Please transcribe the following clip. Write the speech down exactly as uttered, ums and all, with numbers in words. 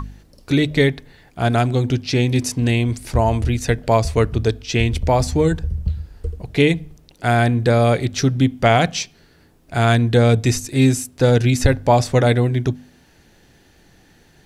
click it, and I'm going to change its name from reset password to the change password. Okay, and uh, it should be patch, and uh, this is the reset password. I don't need to